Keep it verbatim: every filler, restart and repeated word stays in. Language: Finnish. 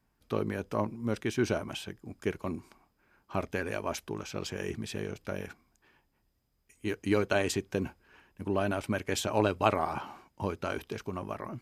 toimijat on myöskin sysäämässä kirkon harteille ja vastuulle sellaisia ihmisiä, joita ei, joita ei sitten niin kuin lainausmerkeissä ole varaa hoitaa yhteiskunnan varoin.